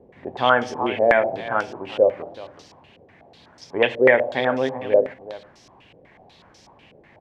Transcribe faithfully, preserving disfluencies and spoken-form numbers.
the times that we have, the times that we suffer. Yes, we have family, we have